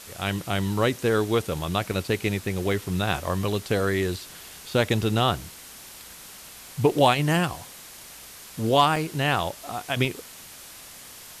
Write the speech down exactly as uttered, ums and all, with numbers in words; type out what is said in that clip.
I'm I'm right there with them. I'm not going to take anything away from that. Our military is second to none. But why now? Why now? I mean,